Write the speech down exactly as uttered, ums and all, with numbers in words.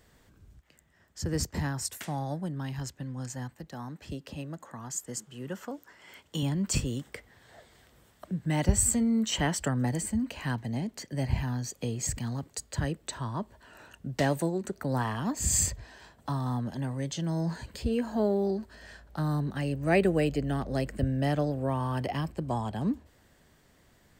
So this past fall, when my husband was at the dump, he came across this beautiful antique medicine chest or medicine cabinet that has a scalloped type top, beveled glass, um, an original keyhole. Um, I right away did not like the metal rod at the bottom.